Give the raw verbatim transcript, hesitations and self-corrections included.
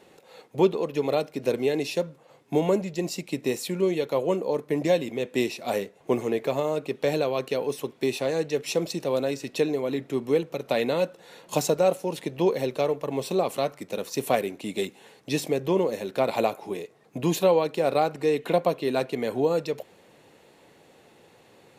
बुध और जुमरात की दरमियानी शब मुमंदी जिनसी की तहसीलों यकागुंड और पिंडियाली में पेश आए। उन्होंने कहा कि पहला वाक़या उस वक्त पेश आया जब शमसी तवानाई से चलने वाली ट्यूबवेल पर तैनात खसादार फोर्स के दो एहलकारों पर मुसल्लह अफराद की तरफ से फायरिंग की गई, जिसमें दोनों एहलकार हलाक हुए। दूसरा वाक़या रात गए कडपा के इलाके में हुआ जब